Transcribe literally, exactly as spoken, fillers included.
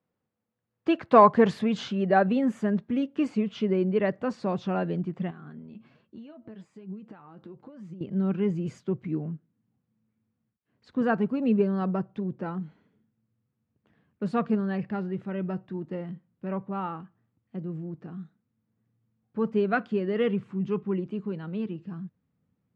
TikToker suicida, Vincent Plicchi si uccide in diretta social a ventitré anni. Io perseguitato, così non resisto più. Scusate, qui mi viene una battuta. Lo so che non è il caso di fare battute, però qua è dovuta. Poteva chiedere rifugio politico in America.